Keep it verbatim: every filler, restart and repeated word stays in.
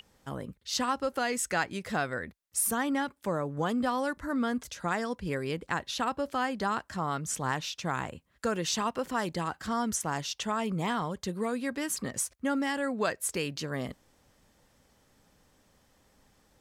Shopify's got you covered. Sign up for a one dollar per month trial period at shopify.com slash try. Go to shopify.com slash try now to grow your business, no matter what stage you're in.